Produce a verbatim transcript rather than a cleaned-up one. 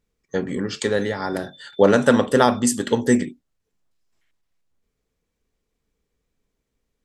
ما بيقولوش كده ليه على، ولا انت لما بتلعب بيس بتقوم تجري؟